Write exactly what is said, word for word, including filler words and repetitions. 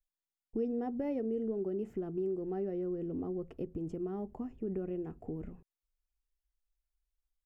Winy mabeyo miluongo ni flamingo maywayo welo mawuok e pinje maoko yudore Nakuru.